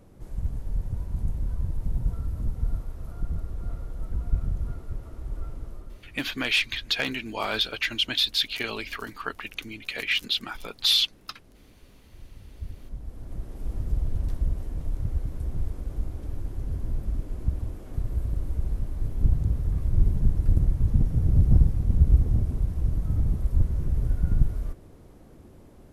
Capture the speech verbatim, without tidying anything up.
Information contained in wires are transmitted securely through encrypted communications methods.